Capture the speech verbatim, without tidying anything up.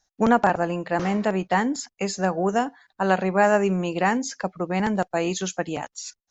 Una part de l'increment d'habitants és deguda a l'arribada d'immigrants que provenen de països variats.